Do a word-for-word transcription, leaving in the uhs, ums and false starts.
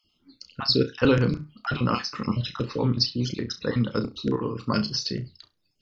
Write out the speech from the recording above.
As with Elohim, unarticle form is usually explained as a plural of majesty.